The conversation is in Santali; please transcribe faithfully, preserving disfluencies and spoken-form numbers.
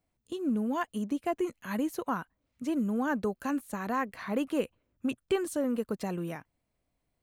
ᱤᱧ ᱱᱚᱣᱟ ᱤᱫᱤ ᱠᱟᱛᱮᱧ ᱟᱹᱲᱤᱥᱚᱜᱼᱟ ᱡᱮ ᱱᱚᱣᱟ ᱫᱳᱠᱟᱱ ᱥᱟᱨᱟ ᱜᱷᱟᱹᱲᱤ ᱜᱮ ᱢᱤᱫᱴᱟᱝ ᱥᱮᱨᱮᱧ ᱜᱮᱠᱚ ᱪᱟᱹᱞᱩᱭᱟ ᱾